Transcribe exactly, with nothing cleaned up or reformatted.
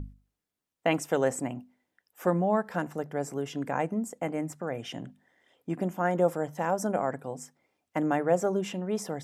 Thanks for listening. For more conflict resolution guidance and inspiration, you can find over a thousand articles and my resolution resource